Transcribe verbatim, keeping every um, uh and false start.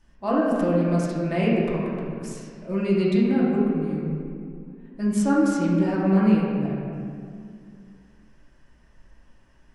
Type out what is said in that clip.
Oliver thought he must have made the pocketbooks, only they did not look new, and some seemed to have money in them.